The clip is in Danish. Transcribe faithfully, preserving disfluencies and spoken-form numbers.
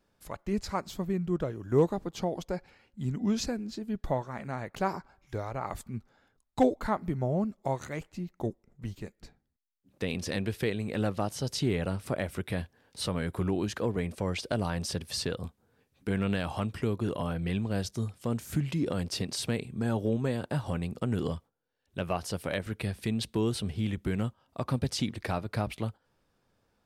Fra det transfervindue, der jo lukker på torsdag, i en udsendelse, vi påregner er klar lørdag aften. God kamp i morgen og rigtig god weekend. Dagens anbefaling er Lavazza Tierra for Africa, som er økologisk og Rainforest Alliance certificeret. Bønnerne er håndplukket og er mellemristet for en fyldig og intens smag med aromaer af honning og nødder. Lavazza for Africa findes både som hele bønner og kompatible kaffekapsler,